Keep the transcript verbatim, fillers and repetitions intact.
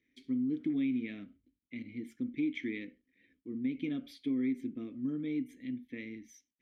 from Lithuania and his compatriot were making up stories about mermaids and fays.